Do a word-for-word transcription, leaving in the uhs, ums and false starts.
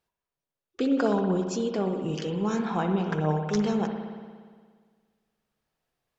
邊個會知道愉景灣海明路邊間雲